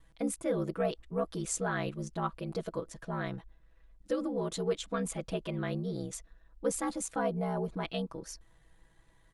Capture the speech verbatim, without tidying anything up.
and still the great rocky slide was dark and difficult to climb, though the water which once had taken my knees was satisfied now with my ankles.